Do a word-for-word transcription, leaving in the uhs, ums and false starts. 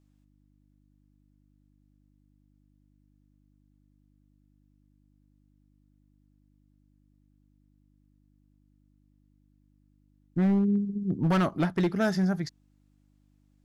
Mm, bueno, las películas de ciencia ficción